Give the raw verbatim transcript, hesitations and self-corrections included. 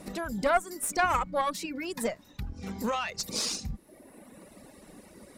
laughter doesn't stop while she reads it. Right.